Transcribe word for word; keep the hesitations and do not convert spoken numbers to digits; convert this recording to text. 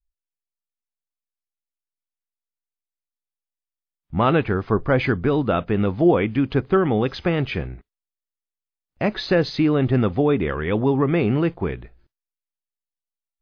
Monitor for pressure buildup in the void due to thermal expansion. Excess sealant in the void area will remain liquid.